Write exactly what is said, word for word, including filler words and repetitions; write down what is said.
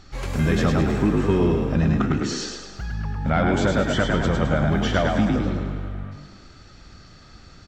And they shall be fruitful and increase. And I will set up shepherds over them which shall feed them.